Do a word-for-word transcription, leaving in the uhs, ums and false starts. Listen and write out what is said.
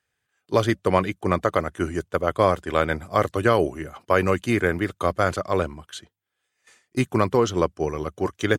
Lasittoman ikkunan takana kyhjöttävä kaartilainen Arto Jauhia painoi kiireen vilkkaa päänsä alemmaksi. Ikkunan toisella puolella kurkki